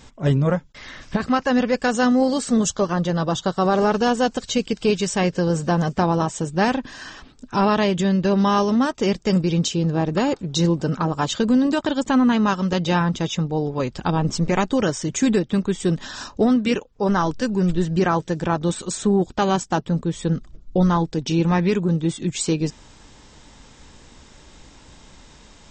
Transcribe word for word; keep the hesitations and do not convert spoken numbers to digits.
Айнура. Рахмат, Амирбек Азам уулу. Сунуш кылган жана башка кабарларды Азаттык чекит кей сайтыбыздан таба аласыздар. Аба ырайы жөнүндө маалымат. Эртең биринчи январда жылдын алгачкы күнүндө Кыргызстандын аймагында жаан-чачын болбойт. Абанын температурасы чүйдө түнкүсүн он бир он алты, күндүз бир алты градус суук, Таласта түнкүсүн он алты жыйырма бир, күндүз үч сегиз